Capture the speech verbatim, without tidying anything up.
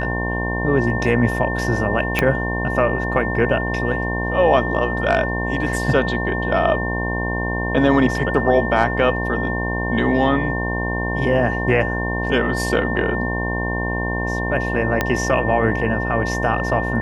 Who was it? Jamie Foxx as Elektra. I thought it was quite good, actually. Oh, I loved that. He did such a good job. And then when he picked the role back up for the new one. Yeah, yeah. It was so good. Especially like his sort of origin of how he starts off and